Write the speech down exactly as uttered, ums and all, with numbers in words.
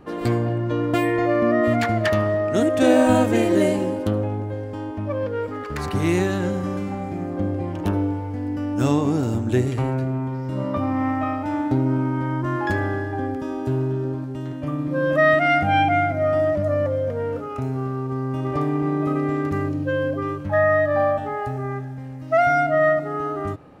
Nu dør vi lidt, sker noget om lidt.